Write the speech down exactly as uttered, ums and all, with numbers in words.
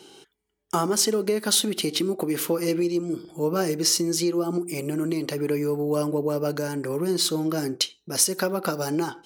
Amasiro g'e Kasubi kye kimu ku bifo ebirimu oba ebisinziirwamu ennono n'entabiro y'obuwangwa bw'Abaganda olw'ensonga nti Bassekabaka bana